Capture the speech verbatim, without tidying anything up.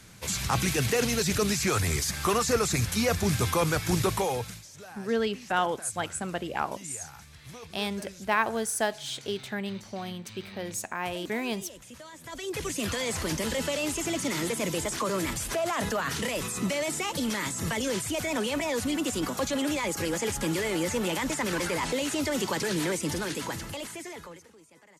Aplican términos y condiciones. Conócelos en kia punto com punto co. Really felt like somebody else. And that was such a turning point because I experienced hasta veinte por ciento de descuento en referencias seleccionadas de cervezas Corona, Stella Artois, Reds, B B C y más. Válido el siete de noviembre de dos mil veinticinco. ocho mil unidades. Prohíbas el expendio de bebidas embriagantes a menores de edad. Ley ciento veinticuatro de mil novecientos noventa y cuatro. El exceso de alcohol es perjudicial para la